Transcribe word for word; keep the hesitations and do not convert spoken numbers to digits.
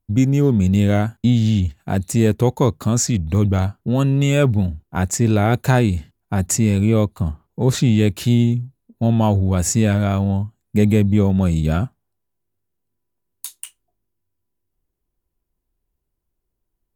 bí ní òmìnira, iyì àti ẹ̀tọ́ kọ̀ọ̀kan sì dọ́gba. Wọ́n ní ẹ̀bùn àti làákàyè àti ẹ̀rí ọkàn, ó sì yẹ kí wọ́n máa hùwà sí ara wọn gẹ́gẹ́ bí ọmọ ìyá.